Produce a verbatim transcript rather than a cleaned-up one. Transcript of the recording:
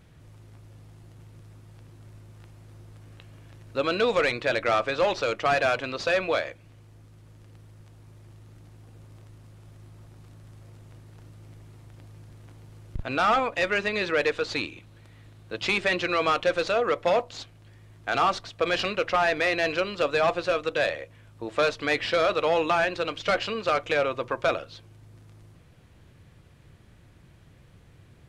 The maneuvering telegraph is also tried out in the same way. And now everything is ready for sea. The chief engine room artificer reports and asks permission to try main engines of the officer of the day, who first makes sure that all lines and obstructions are clear of the propellers.